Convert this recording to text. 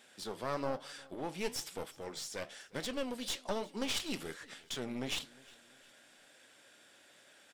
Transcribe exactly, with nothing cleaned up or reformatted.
Łowiectwo w Polsce. Będziemy mówić o myśliwych. Czy myśl